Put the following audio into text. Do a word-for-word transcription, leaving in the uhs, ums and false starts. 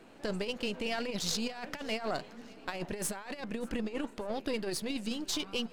Também quem tem alergia à canela. A empresária abriu o primeiro ponto em dois mil e vinte em